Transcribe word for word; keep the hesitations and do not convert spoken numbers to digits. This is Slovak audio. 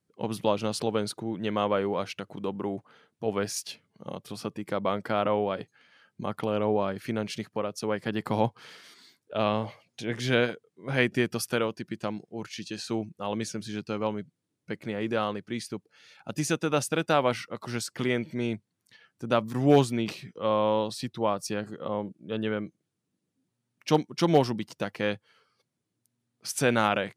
obzvlášť na Slovensku nemávajú až takú dobrú povesť, čo sa týka bankárov, aj maklérov, aj finančných poradcov, aj kadekoho. Uh, takže hej, tieto stereotypy tam určite sú, ale myslím si, že to je veľmi pekný a ideálny prístup. A ty sa teda stretávaš akože s klientmi teda v rôznych uh, situáciách. Uh, ja neviem, čo, čo môžu byť také scenáre,